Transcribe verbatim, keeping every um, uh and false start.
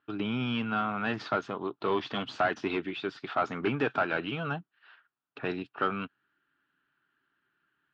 gasolina, né? Eles fazem, hoje tem uns sites e revistas que fazem bem detalhadinho, né? Que aí pra,